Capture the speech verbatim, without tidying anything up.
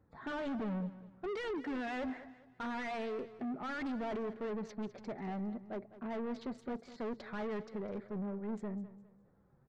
How are you doing? I'm doing good. I am already ready for this week to end. Like, I was just like so tired today for no reason.